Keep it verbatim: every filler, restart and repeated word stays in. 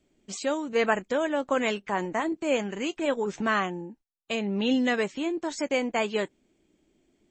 Show de Bartolo con el cantante Enrique Guzmán. En mil novecientos setenta y ocho.